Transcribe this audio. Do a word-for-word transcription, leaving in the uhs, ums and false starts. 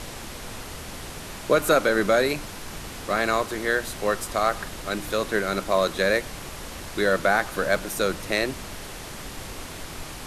What's up, everybody? Ryan Alter here, Sports Talk, unfiltered, unapologetic. We are back for episode ten.